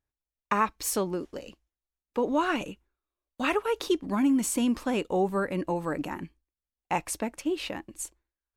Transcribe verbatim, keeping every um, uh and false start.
Absolutely. But why? Why do I keep running the same play over and over again? Expectations.